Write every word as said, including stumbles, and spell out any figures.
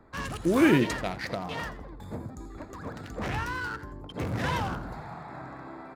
Ultra stark.